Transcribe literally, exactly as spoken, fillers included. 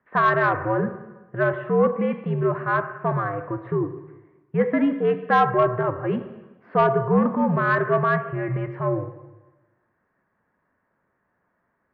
सारा बल र स्रोतले तिम्रो हात समाएको छु। यसरी एकताबद्ध भई सद्गुणको मार्गमा हिँड्नेछौ।